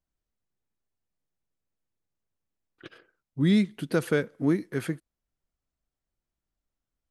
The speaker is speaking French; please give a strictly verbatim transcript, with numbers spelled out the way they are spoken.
Oui, tout à fait. Oui, effectivement.